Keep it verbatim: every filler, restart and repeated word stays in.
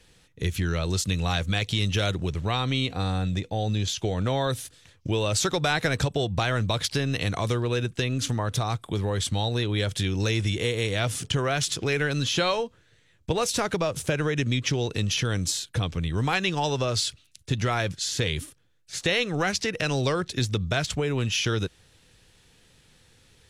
if you're uh, listening live. Mackey and Judd with Rami on the all-new Score North. We'll uh, circle back on a couple Byron Buxton and other related things from our talk with Roy Smalley. We have to lay the A A F to rest later in the show. But let's talk about Federated Mutual Insurance Company, reminding all of us to drive safe. Staying rested and alert is the best way to ensure that